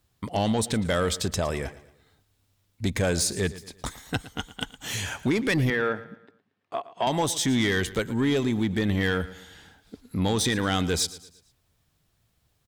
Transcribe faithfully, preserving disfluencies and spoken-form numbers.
I'm almost embarrassed to tell you, because it, we've been here uh, almost two years, but really we've been here moseying around this